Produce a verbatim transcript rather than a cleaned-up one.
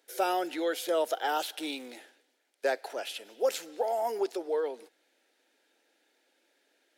found yourself asking that question? What's wrong with the world?